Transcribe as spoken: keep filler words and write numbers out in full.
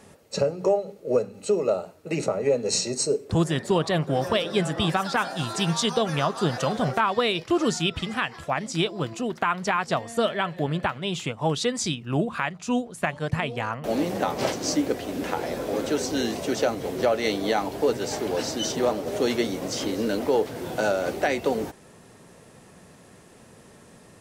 成功稳住了立法院的席次。秃子坐镇国会，燕子地方上已经自动瞄准总统大位。朱主席频喊团结稳住当家角色，让国民党内选后升起卢、韩、朱三颗太阳。国民党只是一个平台，我就是就像总教练一样，或者是我是希望我做一个引擎，能够呃带动。